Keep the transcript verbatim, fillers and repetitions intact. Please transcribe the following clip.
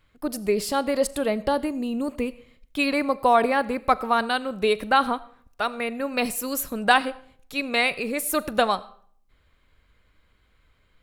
ਕੁੱਝ ਦੇਸ਼ਾਂ ਦੇ ਰੈਸਟੋਰੈਂਟਾਂ ਦੇ ਮੀਨੂ 'ਤੇ ਕੀੜੇ ਮਕੌੜਿਆਂ ਦੇ ਪਕਵਾਨਾਂ ਨੂੰ ਦੇਖਦਾ ਹਾਂ ਤਾਂ ਮੈਨੂੰ ਮਹਿਸੂਸ ਹੁੰਦਾ ਹੈ ਕੀ ਮੈਂ ਇਹ ਸੁੱਟ ਦੇਵਾਂ।